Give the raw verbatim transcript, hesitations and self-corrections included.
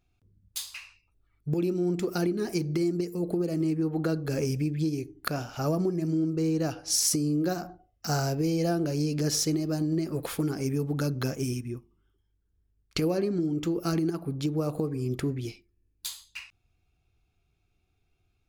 Buli muntu alina eddembe okubeera n'ebyobugagga ebibye yekka awamu ne mu mbeera singa abeera nga yeegasse ne banne okufuna ebyobugagga ebyo. Tewali muntu alina kuggyibwako bintu bye.